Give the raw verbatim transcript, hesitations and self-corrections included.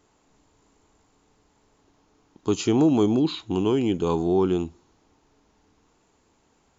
почему мой муж мной недоволен